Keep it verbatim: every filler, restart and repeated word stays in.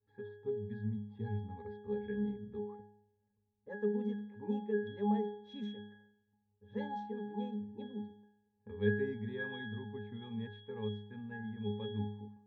в столь безмятежном расположении духа. Это будет книга для мальчишек. Женщин в ней не будет. В этой игре мой друг учуял нечто родственное ему по духу.